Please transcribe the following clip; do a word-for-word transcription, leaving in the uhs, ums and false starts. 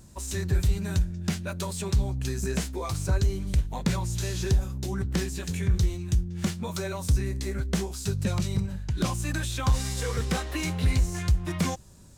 C'est devine, la tension monte, les espoirs s'alignent. Ambiance légère où le plaisir culmine. Mauvais lancer et le tour se termine. Lancer de chance sur le tapis glisse. Des tours